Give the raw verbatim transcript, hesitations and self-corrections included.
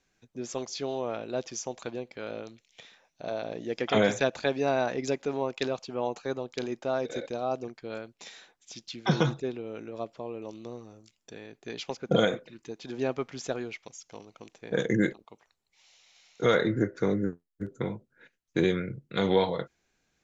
de sanctions. Euh, là, tu sens très bien que euh, il y a quelqu'un qui Ouais. sait très bien exactement à quelle heure tu vas rentrer, dans quel état, et cetera. Donc, euh, si tu veux éviter le, le rapport le lendemain, euh, t'es- t'es- je pense que t'es un peu Ouais. plus, t'es- tu deviens un peu plus sérieux, je pense, quand, quand tu es Exa- en couple. ouais, exactement, exactement. C'est euh, à voir, ouais.